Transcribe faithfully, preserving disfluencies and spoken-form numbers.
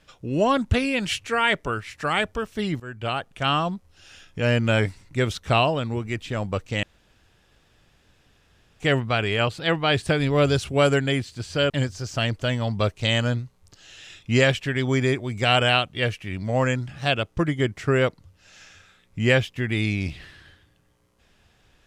one P and Striper, striper fever dot com. And uh, give us a call, and we'll get you on Buchanan. Everybody else, everybody's telling you, well, this weather needs to settle, and it's the same thing on Buchanan. Yesterday we did, we got out yesterday morning, had a pretty good trip. Yesterday